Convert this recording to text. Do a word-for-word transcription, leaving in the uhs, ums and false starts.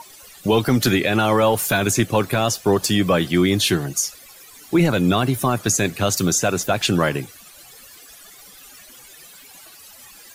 Welcome to the N R L Fantasy Podcast brought to you by U E Insurance. We have a ninety-five percent customer satisfaction rating.